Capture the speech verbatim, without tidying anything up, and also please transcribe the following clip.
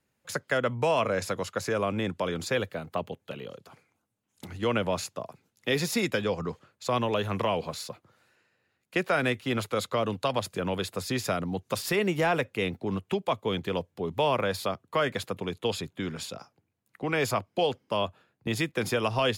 Jaksa käydä baareissa, koska siellä on niin paljon selkään taputtelijoita. Jone vastaa. Ei se siitä johdu, saan olla ihan rauhassa. Ketään ei kiinnosta, jos kaadun Tavastian ovista sisään, mutta sen jälkeen, kun tupakointi loppui baareissa, kaikesta tuli tosi tylsää. Kun ei saa polttaa, niin sitten siellä